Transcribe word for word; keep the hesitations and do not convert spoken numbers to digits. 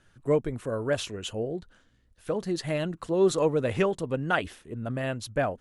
groping for a wrestler's hold, felt his hand close over the hilt of a knife in the man's belt.